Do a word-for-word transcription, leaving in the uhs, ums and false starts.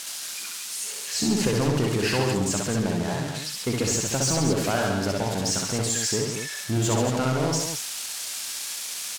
Si nous faisons quelque chose d'une certaine manière, et que cette façon de le faire nous apporte un certain succès, nous aurons tendance